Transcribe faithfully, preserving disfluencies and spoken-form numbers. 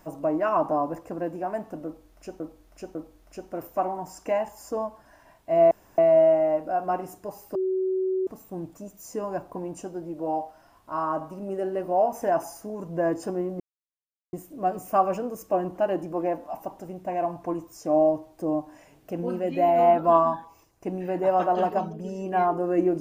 sbagliata, perché praticamente per, cioè, per, cioè, per, cioè, per fare uno scherzo eh, eh, mi ha risposto, risposto un tizio che ha cominciato tipo a dirmi delle cose assurde, cioè mi, mi stava facendo spaventare, tipo che ha fatto finta che era un poliziotto, che mi Oddio. vedeva, che mi vedeva dalla cabina dove io